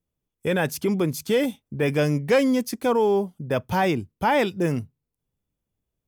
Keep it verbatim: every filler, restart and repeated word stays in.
Yana cikin bincike, da gangan ya ci karo da fayil. Fayil ɗin